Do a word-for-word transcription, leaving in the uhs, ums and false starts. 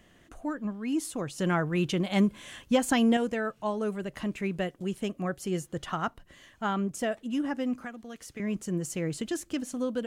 important resource in our region. And yes, I know they're all over the country, but we think MORPSI is the top. Um, so you have incredible experience in this area. So just give us a little bit